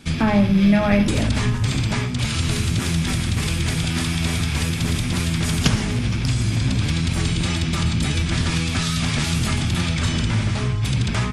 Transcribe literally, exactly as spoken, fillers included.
I have no idea.